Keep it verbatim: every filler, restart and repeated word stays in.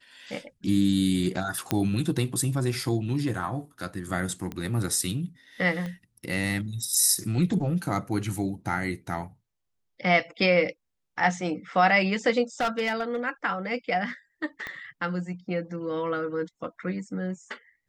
É. E ela ficou muito tempo sem fazer show no geral, porque ela teve vários problemas assim. É. É mas muito bom que ela pôde voltar e tal. É, porque, assim, fora isso, a gente só vê ela no Natal, né? Que é a musiquinha do All I Want for Christmas.